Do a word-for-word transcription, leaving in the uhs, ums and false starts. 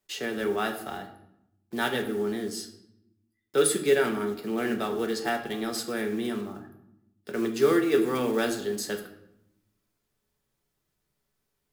share their Wi-Fi. Not everyone is. Those who get online can learn about what is happening elsewhere in Myanmar, but a majority of rural residents have